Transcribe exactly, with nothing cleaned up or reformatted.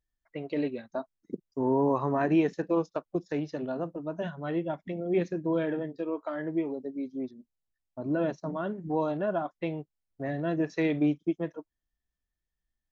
Rafting के लिए गया था। तो हमारी ऐसे तो सब कुछ सही चल रहा था, पर पता है हमारी राफ्टिंग में भी ऐसे दो एडवेंचर और कांड भी हो गए थे बीच बीच में। मतलब ऐसा मान, वो है ना राफ्टिंग में है ना, जैसे बीच बीच में तो